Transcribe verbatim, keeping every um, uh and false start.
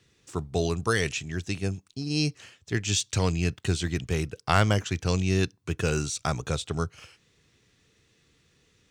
for Boll and Branch, and you're thinking, eh, they're just telling you it because they're getting paid. I'm actually telling you it because I'm a customer.